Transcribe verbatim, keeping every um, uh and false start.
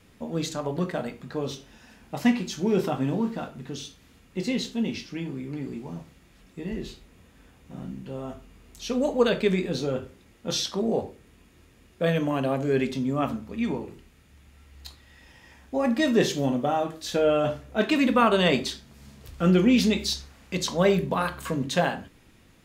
at least have a look at it, because I think it's worth having a look at, because it is finished really, really well. It is. And uh, so what would I give it as a, a score? Bear in mind I've heard it and you haven't, but you will. Well, I'd give this one about, uh, I'd give it about an eight. And the reason it's, it's laid back from ten